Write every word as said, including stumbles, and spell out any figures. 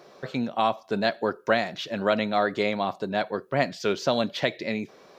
working off the network branch and running our game off the network branch. So if someone checked any